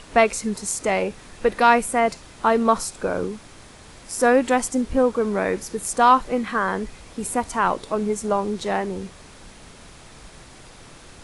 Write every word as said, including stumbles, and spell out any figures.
begs him to stay, but Guy said, "I must go." So, dressed in pilgrim robes, with staff in hand, he set out on his long journey.